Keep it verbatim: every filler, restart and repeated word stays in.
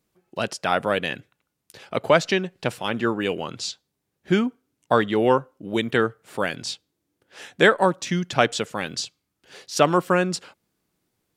Let's dive right in. A question to find your real ones. Who are your winter friends? There are two types of friends. Summer friends